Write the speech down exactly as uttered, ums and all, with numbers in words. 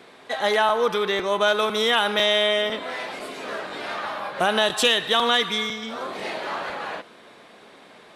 Aya Utu de Gobalomia me Banachet, young like bee.